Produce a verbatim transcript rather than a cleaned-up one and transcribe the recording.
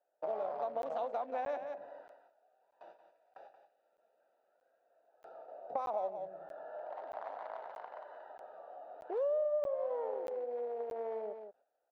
個梁咁冇手感嘅，花紅。